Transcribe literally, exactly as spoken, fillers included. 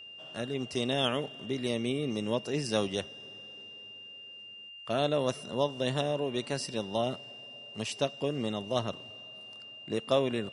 الامتناع باليمين من وطئ الزوجة. قال والظهار بكسر الضاء مشتق من الظهر لقول